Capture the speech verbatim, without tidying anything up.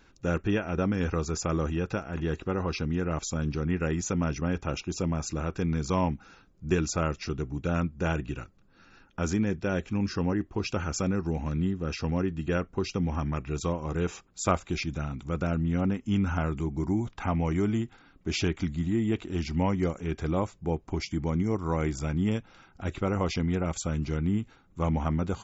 در پی عدم احراز صلاحیت علی اکبر هاشمی رفسنجانی رئیس مجمع تشخیص مصلحت نظام دلسرد شده بودند درگیرد. از این عده اکنون شماری پشت حسن روحانی و شماری دیگر پشت محمد رضا عارف صف کشیدند و در میان این هر دو گروه تمایلی به شکلگیری یک اجماع یا ائتلاف با پشتیبانی و رایزنی اکبر هاشمی رفسنجانی و محمد